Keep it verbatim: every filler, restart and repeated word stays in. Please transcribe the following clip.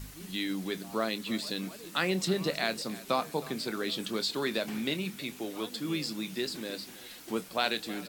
you with Brian Houston, I intend to add some thoughtful consideration to a story that many people will too easily dismiss with platitudes